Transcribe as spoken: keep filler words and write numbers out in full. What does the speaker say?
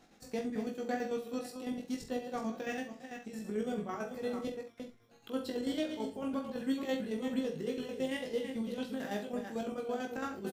Scam भी हो चुका है दोस्तों। स्कैम किस टाइप का होता है इस वीडियो में बात करेंगे। तो चलिए ओपन बॉक्स डिलीवरी का एक डेमो वीडियो देख लेते हैं। एक यूजर्स ने आईफोन ट्वेल्व मंगवाया था,